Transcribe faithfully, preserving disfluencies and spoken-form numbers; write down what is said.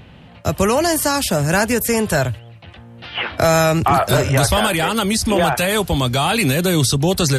Polona in Saša, Radio Center. Um, A, ja, Gospa Marjana, mi smo ja. Mateju pomagali, ne, da je v soboto z